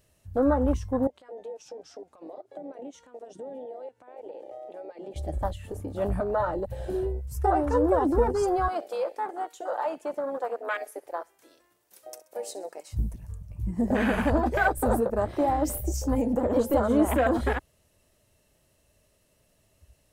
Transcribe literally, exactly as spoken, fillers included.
Normalisht kur nuk jam ndirë shumë shumë komod, normalisht kam vazhduar një njohje paralele. Normalisht e thash kështu si gjë normale. S'ka kam vazhduar një njohje tjetër dhe që ai tjetër mund ta ketë marrë si tradhti. Por që nuk e qenë tradhti. Sepse tradhtia është siç na intereson.